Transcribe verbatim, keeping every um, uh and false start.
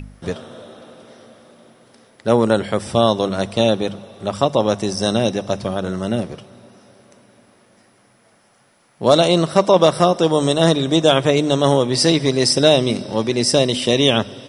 لولا الحفاظ الأكابر لخطبت الزنادقة على المنابر. ولئن خطب خاطب من أهل البدع فإنما هو بسيف الإسلام وبلسان الشريعة